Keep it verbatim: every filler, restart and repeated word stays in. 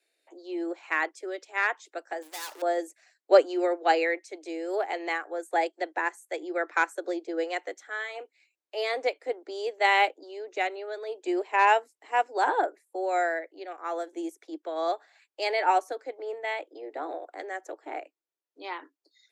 you had to attach because that was what you were wired to do, and that was like the best that you were possibly doing at the time. And it could be that you genuinely do have have love for, you know, all of these people, and it also could mean that you don't, and that's okay. Yeah.